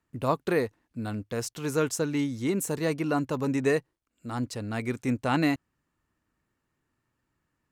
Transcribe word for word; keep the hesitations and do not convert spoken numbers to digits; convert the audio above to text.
ಡಾಕ್ಟ್ರೇ, ನನ್ ಟೆಸ್ಟ್ ರಿಸಲ್ಟ್ಸಲ್ಲಿ ಏನ್ ಸರ್ಯಾಗಿಲ್ಲ ಅಂತ ಬಂದಿದೆ? ನಾನ್ ಚೆನ್ನಾಗಿರ್ತೀನ್ ತಾನೇ?